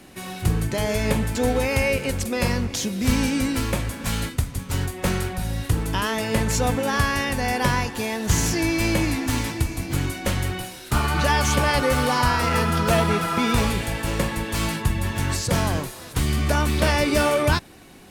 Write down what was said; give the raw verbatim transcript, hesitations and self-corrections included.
Damn the way it's meant to be. I ain't so blind that I can see. Just let it lie and let it be. So don't play your